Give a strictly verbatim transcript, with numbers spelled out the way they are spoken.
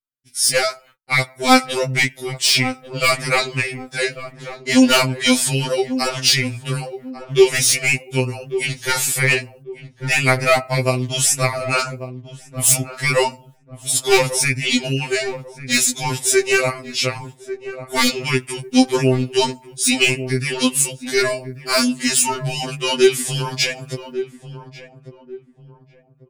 Inizia a quattro beccucci lateralmente e un ampio foro al centro dove si mettono il caffè nella grappa valdostana, zucchero, scorze di limone e scorze di arancia. Quando è tutto pronto si mette dello zucchero anche sul bordo del foro centrale.